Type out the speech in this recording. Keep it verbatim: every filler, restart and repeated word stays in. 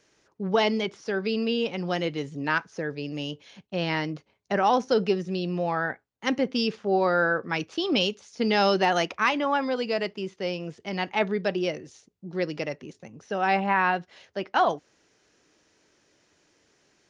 when it's serving me and when it is not serving me. And it also gives me more empathy for my teammates to know that, like, I know I'm really good at these things and not everybody is really good at these things. So I have like, oh,